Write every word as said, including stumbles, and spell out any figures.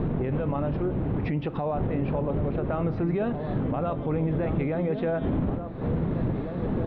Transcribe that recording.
Endi mana shu uchinchi qavatni inshaalloh ko'rsatamiz sizga. Mana qo'lingizdan kelgangacha